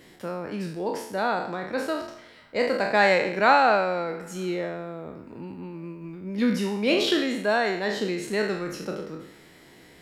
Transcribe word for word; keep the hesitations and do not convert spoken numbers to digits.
Xbox, да, от Microsoft. Это такая игра, где люди уменьшились, да, и начали исследовать вот этот вот